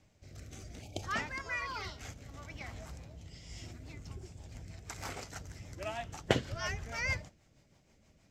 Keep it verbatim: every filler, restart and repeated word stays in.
Come over here. Good eye.